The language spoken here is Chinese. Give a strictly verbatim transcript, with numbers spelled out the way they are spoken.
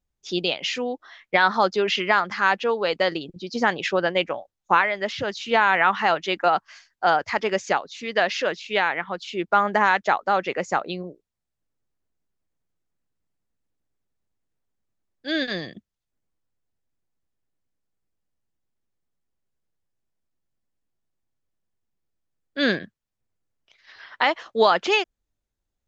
提脸书，然后就是让他周围的邻居，就像你说的那种华人的社区啊，然后还有这个呃他这个小区的社区啊，然后去帮他找到这个小鹦鹉。嗯。嗯。哎，我这